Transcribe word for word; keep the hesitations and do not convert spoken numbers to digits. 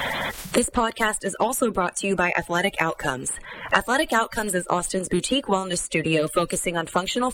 This podcast is also brought to you by Athletic Outcomes. Athletic Outcomes is Austin's boutique wellness studio focusing on functional